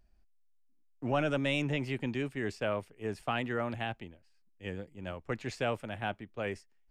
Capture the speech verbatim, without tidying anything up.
one of the main things you can do for yourself is find your own happiness. You know, put yourself in a happy place.